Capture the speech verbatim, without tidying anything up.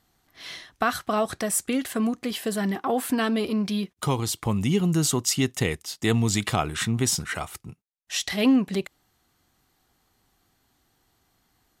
Bach braucht das Bild vermutlich für seine Aufnahme in die korrespondierende Sozietät der musikalischen Wissenschaften. Streng blickt